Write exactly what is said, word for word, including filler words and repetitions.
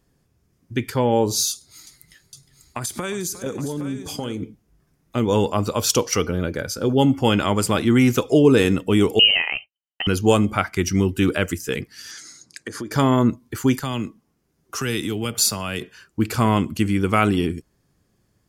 because I suppose, I suppose at one suppose point, oh, well, I've, I've stopped struggling, I guess. At one point, I was like, you're either all in or you're all yeah. in. There's one package and we'll do everything. If we can't, if we can't create your website, we can't give you the value.